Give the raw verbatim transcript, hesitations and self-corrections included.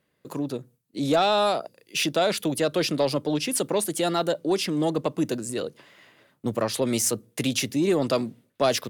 Круто. Я считаю, что у тебя точно должно получиться, просто тебе надо очень много попыток сделать. Ну, прошло месяца три-четыре, он там пачку